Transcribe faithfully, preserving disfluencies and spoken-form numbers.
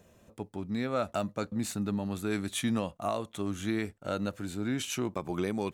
popoldneva, ampak mislim, da imamo zdaj večino avtov že na prizorišču. Pa poglejmo